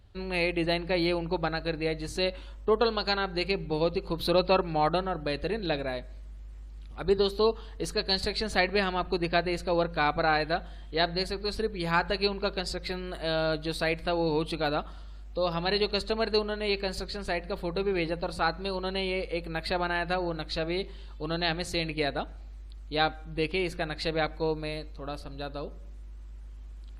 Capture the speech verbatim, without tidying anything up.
Design का ये उनको बना कर दिया है, जिससे टोटल मकान आप देखें बहुत ही खूबसूरत और मॉडर्न और बेहतरीन लग रहा है। अभी दोस्तों इसका कंस्ट्रक्शन साइड पे हम आपको दिखाते हैं इसका वर्क कहाँ पर आया था। ये आप देख सकते हो सिर्फ यहाँ तक ही उनका कंस्ट्रक्शन जो साइट था वो हो चुका था। तो हमारे जो कस्टमर थे उन्होंने ये कंस्ट्रक्शन साइट का फोटो भी भेजा था और साथ में उन्होंने ये एक नक्शा बनाया था, वो नक्शा भी उन्होंने हमें सेंड किया था। ये आप देखिए, इसका नक्शा भी आपको मैं थोड़ा समझाता हूँ।